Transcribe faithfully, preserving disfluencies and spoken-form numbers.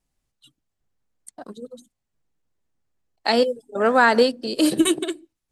ايوه، برافو عليكي.